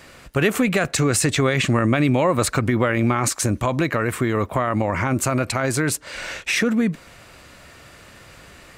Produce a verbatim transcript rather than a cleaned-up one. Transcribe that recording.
But if we get to a situation where many more of us could be wearing masks in public, or if we require more hand sanitizers, should we